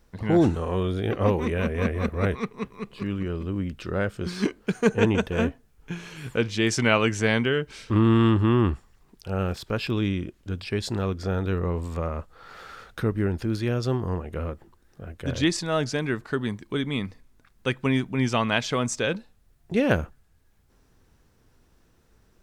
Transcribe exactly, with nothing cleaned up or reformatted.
Who knows? Oh, yeah, yeah, yeah, right. Julia Louis-Dreyfus, any day. A Jason Alexander? Mm-hmm. Uh, especially the Jason Alexander of uh, Curb Your Enthusiasm. Oh, my God. That guy. The Jason Alexander of Curb Your Enthusiasm? What do you mean? Like when he when he's on that show instead? Yeah.